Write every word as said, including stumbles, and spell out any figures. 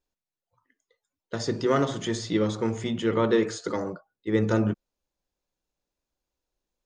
La settimana successiva sconfigge Roderick Strong, diventando il